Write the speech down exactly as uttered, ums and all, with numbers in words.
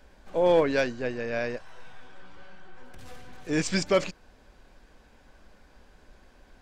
Oh, aïe aïe aïe aïe. Et espèce pas